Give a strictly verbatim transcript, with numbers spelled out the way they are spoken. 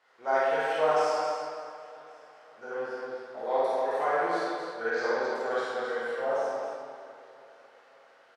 like a trust. There is a lot of providers. There is always a person that you trust.